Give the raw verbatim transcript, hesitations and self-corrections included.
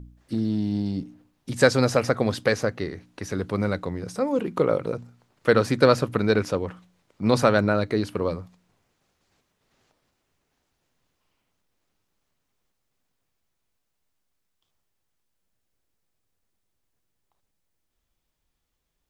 y, y se hace una salsa como espesa que, que se le pone en la comida. Está muy rico, la verdad. Pero sí te va a sorprender el sabor. No sabe a nada que hayas probado.